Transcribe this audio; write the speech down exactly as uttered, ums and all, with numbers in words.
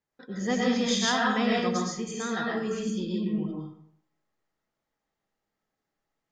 Xavier Richard mêle dans son dessin la poésie et l'humour.